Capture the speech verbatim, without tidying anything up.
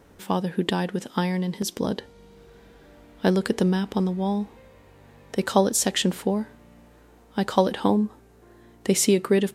father who died with iron in his blood. I look at the map on the wall. They call it Section four. I call it home. They see a grid of